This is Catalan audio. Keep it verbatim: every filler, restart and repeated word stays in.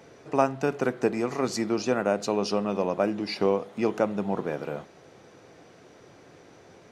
Aquesta planta tractaria els residus generats a la zona de la Vall d'Uixó i el Camp de Morvedre.